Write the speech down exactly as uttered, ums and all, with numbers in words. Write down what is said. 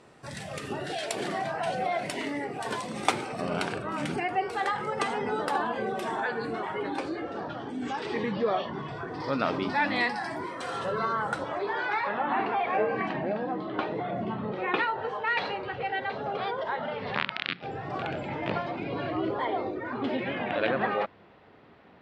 seven pa lang po namin luto. Video ah. Oh, nabi. Ano yan? Kaya naubos natin. Matira na po. Talaga po.